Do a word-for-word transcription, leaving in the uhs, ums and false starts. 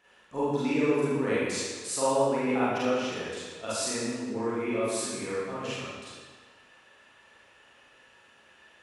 Pope Leo the Great solemnly adjudged it a sin worthy of severe punishment.